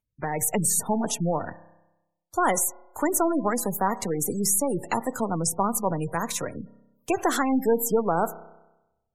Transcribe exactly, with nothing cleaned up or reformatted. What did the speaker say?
bags, and so much more. Plus, Quince only works with factories that use safe, ethical, and responsible manufacturing. Get the high-end goods you'll love